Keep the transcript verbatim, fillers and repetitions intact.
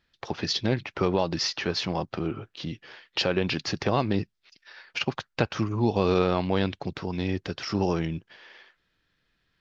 professionnel, tu peux avoir des situations un peu qui challenge, et cetera. Mais je trouve que tu as toujours euh, un moyen de contourner, tu as toujours une,